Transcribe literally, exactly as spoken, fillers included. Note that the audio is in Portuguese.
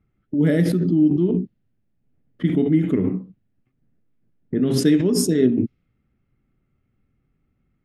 O resto tudo ficou micro. Eu não sei você.